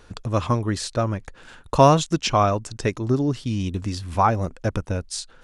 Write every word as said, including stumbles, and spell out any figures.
of a hungry stomach caused the child to take little heed of these violent epithets.